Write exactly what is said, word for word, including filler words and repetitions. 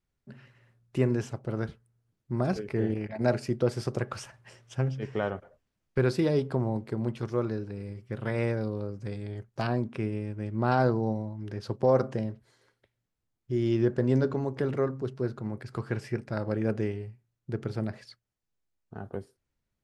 tiendes a perder más Sí, sí, que ganar si tú haces otra cosa, ¿sabes? sí, claro. Pero sí hay como que muchos roles de guerreros, de tanque, de mago, de soporte. Y dependiendo como que el rol, pues puedes como que escoger cierta variedad de, de personajes. Ah, pues